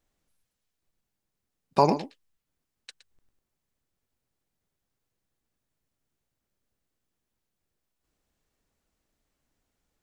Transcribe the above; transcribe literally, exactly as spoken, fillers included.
Pardon?